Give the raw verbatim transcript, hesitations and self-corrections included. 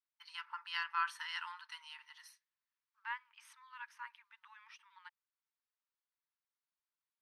yapan bir yer varsa eğer onu da deneyebiliriz. Ben isim olarak sanki bir duymuştum bunu.